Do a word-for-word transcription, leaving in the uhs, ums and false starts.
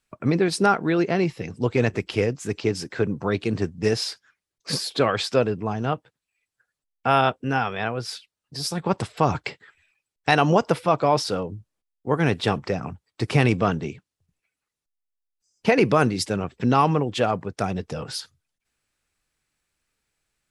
I mean, there's not really anything. Looking at the kids, the kids that couldn't break into this star-studded lineup. Uh, no, man, I was just like, what the fuck? And I'm what the fuck also. We're going to jump down to Kenny Bundy. Kenny Bundy's done a phenomenal job with Dynados.